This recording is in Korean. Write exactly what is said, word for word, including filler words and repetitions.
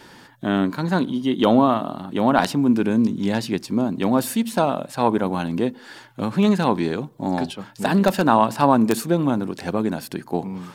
음, 항상 이게 영화, 영화를 아신 분들은 이해하시겠지만 영화 수입사 사업이라고 하는 게 어, 흥행 사업이에요. 어, 그렇죠. 싼 값에 나와 사왔는데 수백만으로 대박이 날 수도 있고 음.